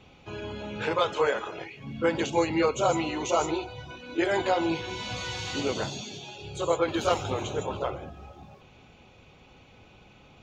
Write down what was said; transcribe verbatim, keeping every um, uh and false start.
Chyba twoja kolej. Będziesz moimi oczami i uszami, i rękami, i nogami. Trzeba będzie zamknąć te portale.